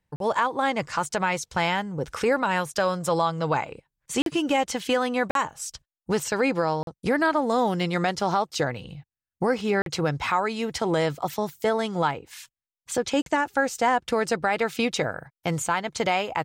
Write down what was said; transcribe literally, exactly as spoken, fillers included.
We'll outline a customized plan with clear milestones along the way, so you can get to feeling your best. With Cerebral, you're not alone in your mental health journey. We're here to empower you to live a fulfilling life. So take that first step towards a brighter future and sign up today at